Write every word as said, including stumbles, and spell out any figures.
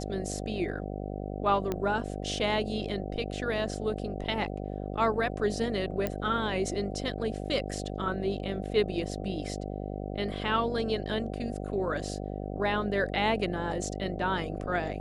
swordsman's spear, while the rough, shaggy, and picturesque-looking pack are represented with eyes intently fixed on the amphibious beast, and howling in uncouth chorus round their agonized and dying prey.